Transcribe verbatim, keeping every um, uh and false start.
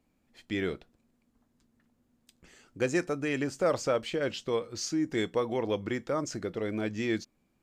Вперед! Газета Daily Star сообщает, что сытые по горло британцы, которые надеются